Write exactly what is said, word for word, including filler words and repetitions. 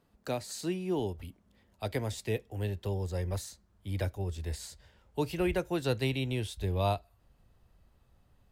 が水曜日、明けましておめでとうございます。飯田浩司です。沖の飯田浩司ザデイリーニュースでは